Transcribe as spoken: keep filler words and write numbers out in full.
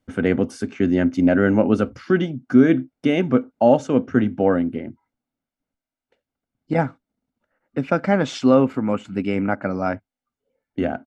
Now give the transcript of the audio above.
But able to secure the empty netter in what was a pretty good game, but also a pretty boring game. Yeah. It felt kind of slow for most of the game, not going to lie. Yeah.